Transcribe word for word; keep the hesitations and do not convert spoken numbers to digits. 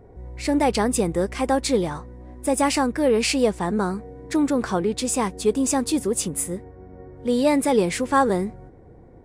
声带长茧得开刀治疗，再加上个人事业繁忙，重重考虑之下决定向剧组请辞。李艳在脸书发文，